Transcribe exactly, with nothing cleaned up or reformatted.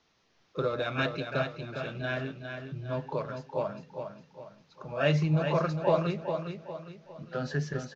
programática funcional no corresponde. Como va a decir no corresponde, entonces es